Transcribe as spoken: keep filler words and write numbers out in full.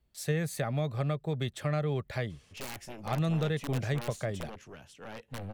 ସେ ଶ୍ୟାମଘନକୁ ବିଛଣାରୁ ଉଠାଇ, ଆନନ୍ଦରେ କୁଣ୍ଢାଇ ପକାଇଲା ।